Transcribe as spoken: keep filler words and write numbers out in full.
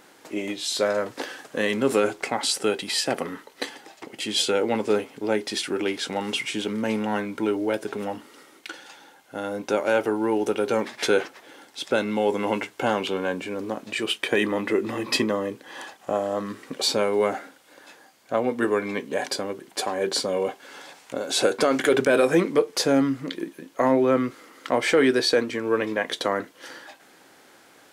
is uh, another Class thirty-seven, which is uh, one of the latest release ones, which is a mainline blue weathered one. And uh, I have a rule that I don't uh, spend more than one hundred pounds on an engine, and that just came under at ninety-nine. Um, so uh, I won't be running it yet. I'm a bit tired, so uh, uh, so time to go to bed, I think. But um, I'll um, I'll show you this engine running next time.